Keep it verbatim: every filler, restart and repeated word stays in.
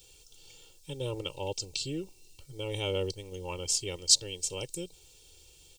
And now I'm going to Alt and Q. And now we have everything we want to see on the screen selected.